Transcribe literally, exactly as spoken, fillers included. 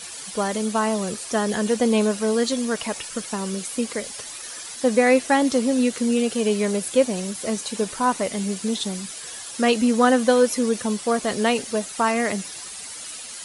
Blood and violence done under the name of religion were kept profoundly secret. The very friend to whom you communicated your misgivings as to the prophet and his mission might be one of those who would come forth at night with fire and